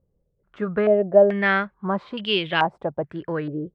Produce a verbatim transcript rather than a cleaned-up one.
ꯖꯨꯕꯦꯔ ꯒꯜꯅ ꯃꯁꯤꯒꯤ ꯔꯥꯁꯇ꯭ꯔꯄꯇꯤ ꯑꯣꯏꯔꯤ꯫